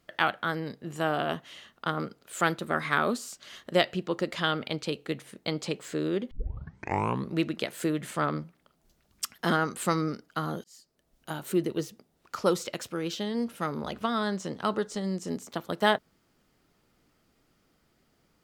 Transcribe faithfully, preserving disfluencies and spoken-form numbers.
out on the um, front of our house that people could come and take good f- and take food. Um, we would get food from um, from uh, uh, food that was close to expiration, from like Vons and Albertsons and stuff like that.